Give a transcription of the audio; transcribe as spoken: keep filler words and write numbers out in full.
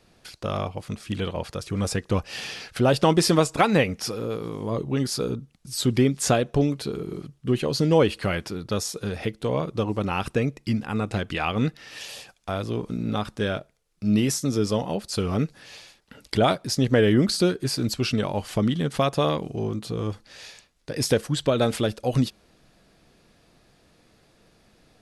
Da hoffen viele drauf, dass Jonas Hector vielleicht noch ein bisschen was dranhängt. Äh, war übrigens äh, zu dem Zeitpunkt äh, durchaus eine Neuigkeit, dass äh, Hector darüber nachdenkt, in anderthalb Jahren, also nach der nächsten Saison aufzuhören. Klar, ist nicht mehr der Jüngste, ist inzwischen ja auch Familienvater und äh, da ist der Fußball dann vielleicht auch nicht